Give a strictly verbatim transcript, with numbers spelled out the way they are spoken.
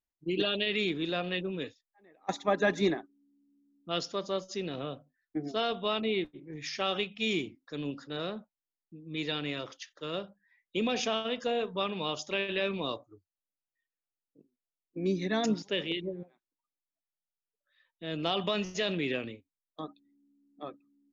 Vilaneri, Vilaneri mes. Astvajajina. Astvajajina. Sabani Shariki Kanunkna, Mirani Archka. Ima Sharika Banum Australia Maplu. Mihran Nalbanjan Mirani.